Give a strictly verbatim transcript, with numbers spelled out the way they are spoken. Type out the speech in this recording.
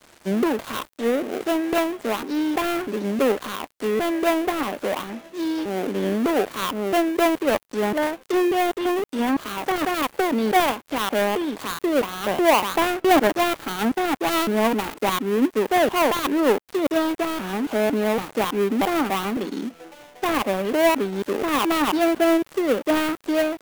路好，十五分钟转一八零路好，十分钟再转一五零路好，五分钟就点了。今天金钱好大大对你的巧克力卡士达的做法方便的加糖再加牛奶加云煮最后放入事先加糖和牛奶加云的饭碗里，再回锅里煮到冒烟分四加煎。